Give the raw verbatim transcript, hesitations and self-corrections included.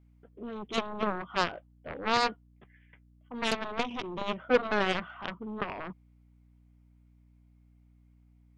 มีกินอยู่ค่ะ แต่ว่าทำไมมันไม่เห็นดีขึ้นเลยอะคะคุณหมอ?